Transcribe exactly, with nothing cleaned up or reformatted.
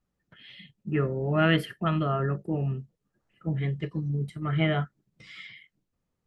Yo a veces cuando hablo con, con gente con mucha más edad,